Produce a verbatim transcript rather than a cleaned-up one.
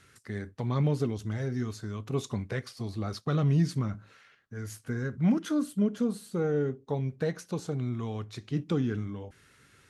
que tomamos de los medios y de otros contextos, la escuela misma, este, muchos, muchos eh, contextos en lo chiquito y en lo